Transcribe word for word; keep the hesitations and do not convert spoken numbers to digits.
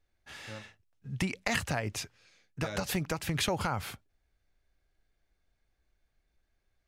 Ja. Die echtheid, dat, ja. dat, vind ik, dat vind ik zo gaaf.